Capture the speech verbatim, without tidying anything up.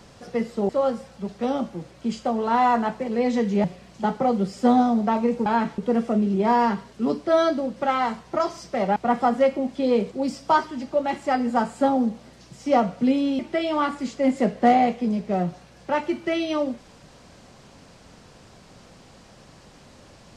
As pessoas do campo que estão lá na peleja de, da produção, da agricultura familiar, lutando para prosperar, para fazer com que o espaço de comercialização se amplie, que tenham assistência técnica, para que tenham